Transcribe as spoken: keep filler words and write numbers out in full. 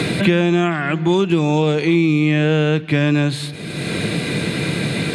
نعبد وإياك نستعين